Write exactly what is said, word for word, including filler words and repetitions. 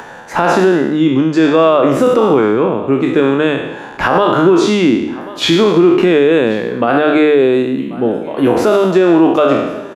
사실은 이 문제가 있었던 거예요. 그렇기 때문에 다만 그것이 지금 그렇게 만약에 뭐 역사 논쟁으로까지